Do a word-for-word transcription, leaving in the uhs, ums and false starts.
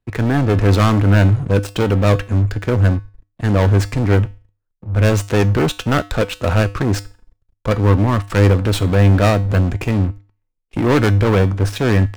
He commanded his armed men that stood about him to kill him, and all his kindred. But as they durst not touch the high priest, but were more afraid of disobeying God than the king, he ordered Doeg the Syrian